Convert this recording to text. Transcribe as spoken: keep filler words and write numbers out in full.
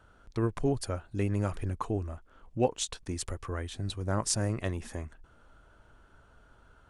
The reporter, leaning up in a corner, watched these preparations without saying anything.